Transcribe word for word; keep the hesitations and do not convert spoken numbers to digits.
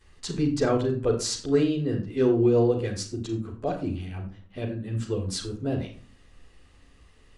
to be doubted, but spleen and ill will against the Duke of Buckingham had an influence with many.